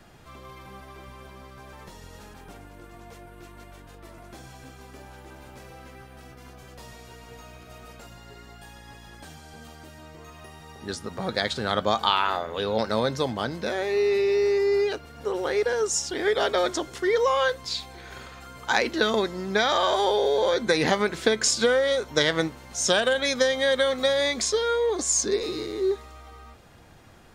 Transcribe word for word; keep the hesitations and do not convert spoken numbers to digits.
Is the bug actually not about... Ah, we won't know until Monday at the latest? We don't know until pre-launch? I don't know. They haven't fixed it. They haven't said anything, I don't think so. We'll see.